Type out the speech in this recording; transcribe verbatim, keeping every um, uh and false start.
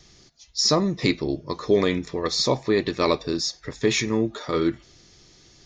Some people are calling for a software developer's professional code.